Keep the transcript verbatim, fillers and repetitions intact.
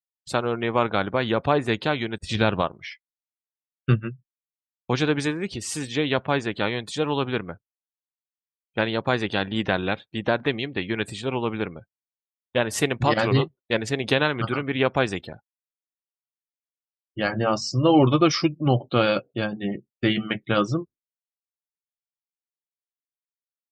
Sen örneği var galiba. Yapay zeka yöneticiler varmış. Hı hı. Hoca da bize dedi ki sizce yapay zeka yöneticiler olabilir mi? Yani yapay zeka liderler, lider demeyeyim de yöneticiler olabilir mi? Yani senin patronun, yani, yani senin genel müdürün aha. bir yapay zeka. Yani aslında orada da şu noktaya yani değinmek lazım.